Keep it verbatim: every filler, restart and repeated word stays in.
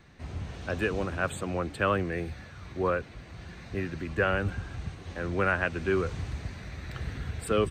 I didn't want to have someone telling me what needed to be done and when I had to do it. So